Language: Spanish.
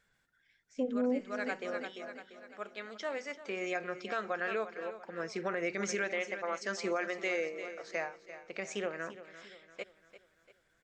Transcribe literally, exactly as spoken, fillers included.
Ujú. Situarte en esa categoría. Porque muchas veces te diagnostican con algo que vos, como decís, bueno, ¿y de qué me sirve tener esta información si igualmente, o sea, ¿de qué me sirve, no?